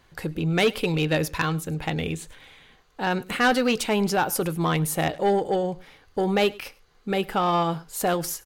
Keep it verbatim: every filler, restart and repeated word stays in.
could be making me those pounds and pennies. Um, how do we change that sort of mindset, or or or make make ourselves